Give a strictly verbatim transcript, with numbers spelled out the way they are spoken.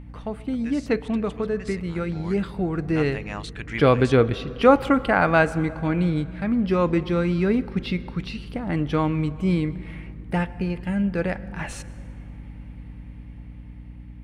کافیه یه تکون به خودت بدی یا یه خورده جابجا بشی. جات رو که عوض میکنی، همین جابجایی‌های کوچیک کوچیکی که انجام میدیم دقیقاً داره اثر